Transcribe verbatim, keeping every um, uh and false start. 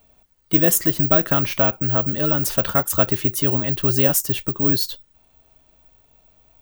Die westlichen Balkanstaaten haben Irlands Vertragsratifizierung enthusiastisch begrüßt.